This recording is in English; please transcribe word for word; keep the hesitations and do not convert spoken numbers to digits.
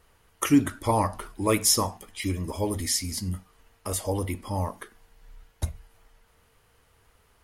Krug Park lights up during the holiday season as Holiday Park.